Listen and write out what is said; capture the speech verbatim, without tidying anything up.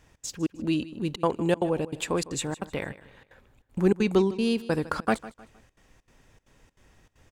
We, we, we don't know what other choices are out there. When we believe, whether conscious